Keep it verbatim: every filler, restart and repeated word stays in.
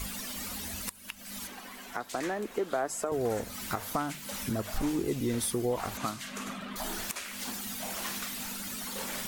Afanan ebaasa wɔ afa na koro ebien nso wɔ afa.